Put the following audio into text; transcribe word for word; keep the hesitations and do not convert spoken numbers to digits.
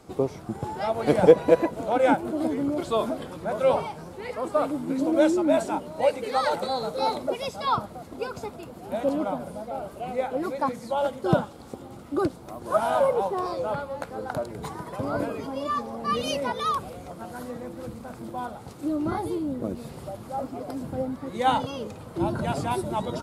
Πώς? Μπράβο Λία. Ωραία. Χριστό. Μέτρο. Σωστά. Χριστό μέσα, μέσα. Ό,τι κυλαβάτε. Χριστό. Διώξε τι. Έτσι μπράβο. Λία, ρίχνει την μπάλα κοιτά. Γκολ. Πολύ καλό. Λιά, να πιάσει άκρη να παίξω.